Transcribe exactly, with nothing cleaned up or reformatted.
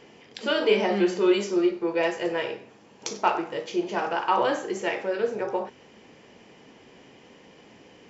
so they have to slowly slowly progress and like keep up with the change ah but ours is like for example Singapore